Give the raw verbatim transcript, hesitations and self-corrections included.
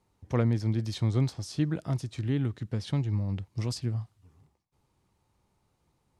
pour la maison d'édition Zone Sensible intitulée L'Occupation du monde. Bonjour Sylvain.